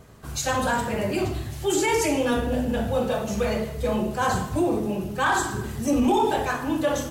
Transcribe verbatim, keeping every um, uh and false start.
Estamos à espera deles, pusessem na, na, na ponta dos velhos, que é um caso público, um caso de muita, muita